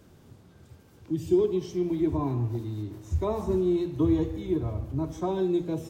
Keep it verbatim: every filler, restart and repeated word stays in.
У сьогоднішньому Євангелії сказані до Яїра, начальника